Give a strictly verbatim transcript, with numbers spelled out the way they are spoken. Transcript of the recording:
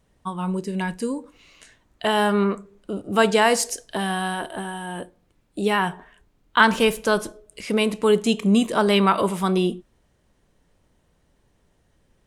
Waar moeten we naartoe? Um, wat juist uh, uh, ja, aangeeft dat gemeentepolitiek niet alleen maar over van die